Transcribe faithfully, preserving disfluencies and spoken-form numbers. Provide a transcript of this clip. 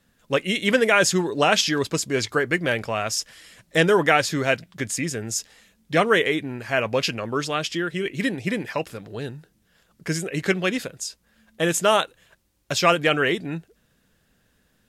Like, e- even the guys who last year was supposed to be this great big man class, and there were guys who had good seasons. DeAndre Ayton had a bunch of numbers last year. He he didn't he didn't help them win because he couldn't play defense. And it's not a shot at DeAndre Ayton.